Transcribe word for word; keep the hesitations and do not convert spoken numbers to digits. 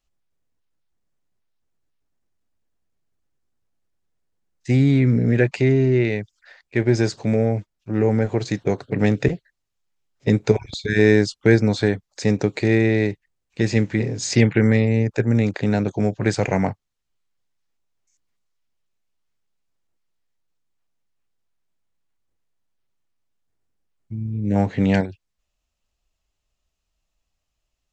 Sí, mira que, que pues es como lo mejorcito actualmente. Entonces, pues no sé, siento que, que siempre, siempre me terminé inclinando como por esa rama. No, genial.